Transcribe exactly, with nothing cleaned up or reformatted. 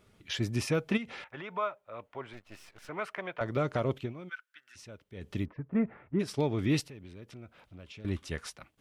шестьдесят три, либо пользуйтесь смс-ками, тогда короткий номер пятьдесят пять тридцать три и слово «Вести» обязательно в начале текста.